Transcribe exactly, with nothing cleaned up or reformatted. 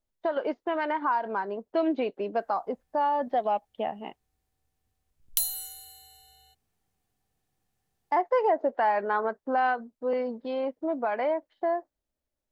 चलो इसमें मैंने हार मानी, तुम जीती। बताओ इसका जवाब क्या है। ऐसे कैसे तैरना, मतलब ये इसमें बड़े अक्षर।